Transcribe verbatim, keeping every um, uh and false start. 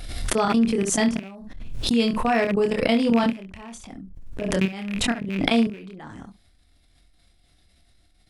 Flying to the sentinel, he inquired whether anyone had passed him, but the man returned in angry denial.